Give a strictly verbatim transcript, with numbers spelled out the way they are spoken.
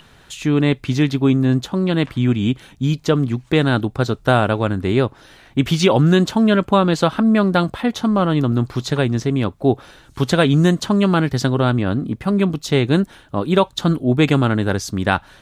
수준의 빚을 지고 있는 청년의 비율이 이 점 육 배나 높아졌다라고 하는데요. 이 빚이 없는 청년을 포함해서 한 명당 팔천만 원이 넘는 부채가 있는 셈이었고 부채가 있는 청년만을 대상으로 하면 이 평균 부채액은 일억 천오백여만 원에 달했습니다.